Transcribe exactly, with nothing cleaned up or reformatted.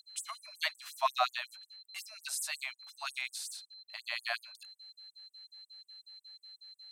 Truth ninety-five isn't the same place, and